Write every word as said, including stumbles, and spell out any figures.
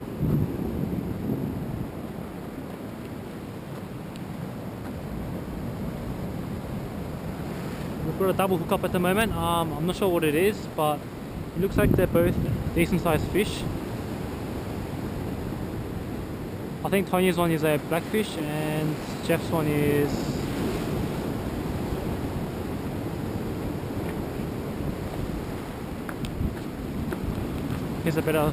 We've got a double hookup at the moment. Um, I'm not sure what it is, but it looks like they're both decent sized fish. I think Tony's one is a blackfish and Jeff's one is here's a better